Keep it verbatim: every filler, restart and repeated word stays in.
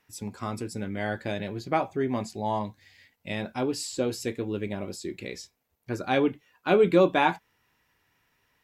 some concerts in America, and it was about three months long. And I was so sick of living out of a suitcase because I would I would go back